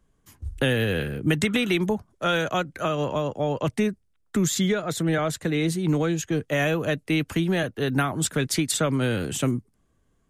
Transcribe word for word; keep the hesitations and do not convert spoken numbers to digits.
Øh, men det blev limbo, øh, og, og, og, og, og det du siger, og som jeg også kan læse i Nordjyske, er jo, at det er primært øh, navnets kvalitet, som, øh, som